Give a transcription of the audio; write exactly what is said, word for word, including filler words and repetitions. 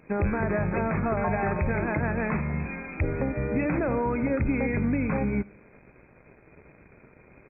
No matter how hard I try, you know you give me